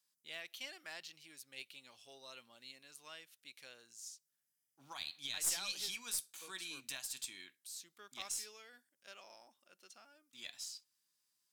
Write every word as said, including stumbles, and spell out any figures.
Yeah, I can't imagine he was making a whole lot of money in his life because... Right, yes. He, he was pretty destitute. Super popular yes. at all at the time? Yes.